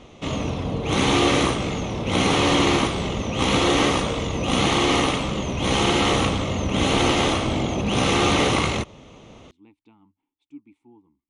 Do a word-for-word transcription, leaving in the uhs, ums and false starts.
Left arm stood before them.